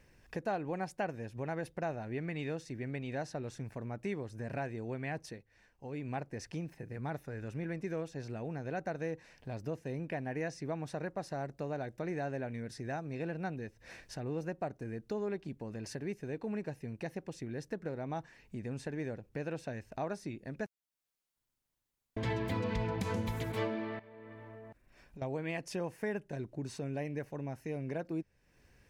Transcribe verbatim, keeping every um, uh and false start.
¿Qué tal? Buenas tardes, buena vesprada, bienvenidos y bienvenidas a los informativos de Radio U M H. Hoy, martes quince de marzo de dos mil veintidós, es la una de la tarde, las doce en Canarias y vamos a repasar toda la actualidad de la Universidad Miguel Hernández. Saludos de parte de todo el equipo del servicio de comunicación que hace posible este programa y de un servidor, Pedro Sáez. Ahora sí, empezamos. La U M H oferta el curso online de formación gratuita